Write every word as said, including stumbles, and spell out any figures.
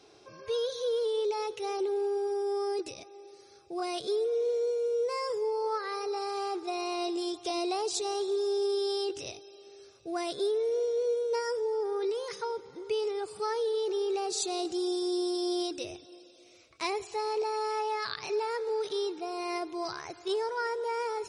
به لكنود وإنه على ذلك لشهيد وإنه لحب الخير لشديد أفلا يعلم إذا بعثر ما